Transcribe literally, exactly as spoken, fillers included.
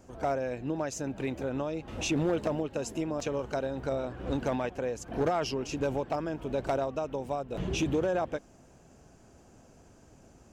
care nu mai sunt printre noi și multă, multă stimă celor care încă, încă mai trăiesc. Curajul și devotamentul de care au dat dovadă și durerea pe